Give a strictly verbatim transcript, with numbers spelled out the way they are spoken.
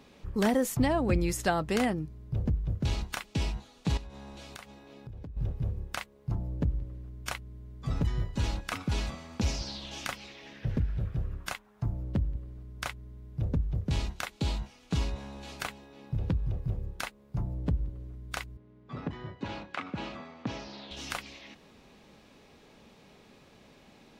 Let us know when you stop in.